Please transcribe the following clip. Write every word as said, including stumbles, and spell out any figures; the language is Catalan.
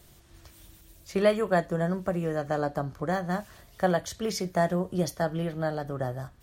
Si l'ha llogat durant un període de la temporada, cal explicitar-ho i establir-ne la durada.